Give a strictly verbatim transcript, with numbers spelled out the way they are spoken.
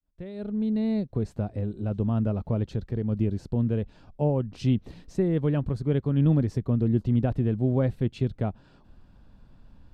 termine? Questa è la domanda alla quale cercheremo di rispondere oggi. Se vogliamo proseguire con i numeri, secondo gli ultimi dati del W W F circa